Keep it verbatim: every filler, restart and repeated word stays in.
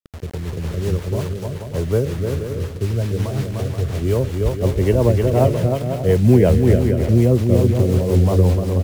Al ver, es una llamada que salió, aunque queda bastante eh, muy alta, muy alta, muy alta,